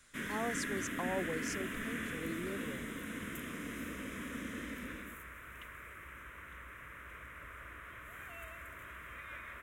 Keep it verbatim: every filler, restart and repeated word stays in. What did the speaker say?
Alice was always so painfully literal.